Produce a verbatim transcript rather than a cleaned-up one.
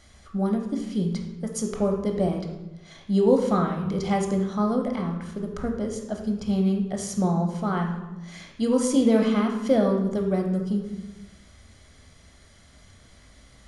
one of the feet that support the bed. You will find it has been hollowed out for the purpose of containing a small file. You will see they're half filled with a red-looking